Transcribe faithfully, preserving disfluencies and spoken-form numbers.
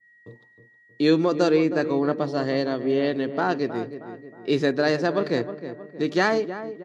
Y un motorista con una pasajera viene, paquete, y se trae, ¿sabes por qué? De que hay,